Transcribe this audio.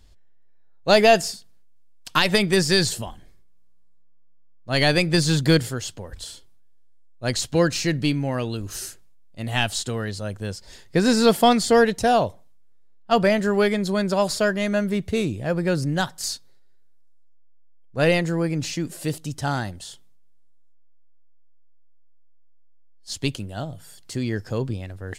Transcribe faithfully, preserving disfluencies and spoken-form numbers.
Like, that's, I think this is fun. Like, I think this is good for sports. Like, sports should be more aloof and have stories like this. Because this is a fun story to tell. I hope Andrew Wiggins wins All-Star Game M V P. I hope he goes nuts. Let Andrew Wiggins shoot fifty times. Speaking of, two-year Kobe anniversary.